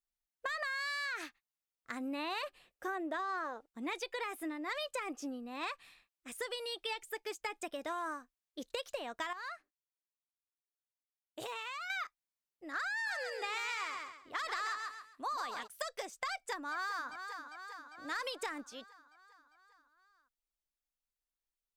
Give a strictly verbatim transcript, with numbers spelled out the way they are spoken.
ママ！あんね、今度同じクラスのナミちゃん家にね、遊びに行く約束したっちゃけど、行ってきてよかろ？えー、なんで？やだ！もう約束したっちゃもん！ナミちゃん家